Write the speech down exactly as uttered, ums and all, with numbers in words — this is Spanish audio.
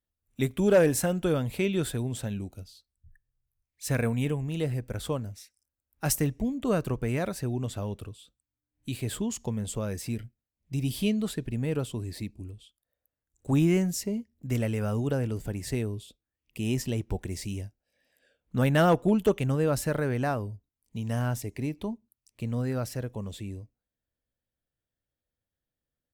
Lectura del Santo Evangelio según San Lucas. Se reunieron miles de personas, hasta el punto de atropellarse unos a otros. Y Jesús comenzó a decir, dirigiéndose primero a sus discípulos, «Cuídense de la levadura de los fariseos, que es la hipocresía. No hay nada oculto que no deba ser revelado, ni nada secreto que no deba ser conocido».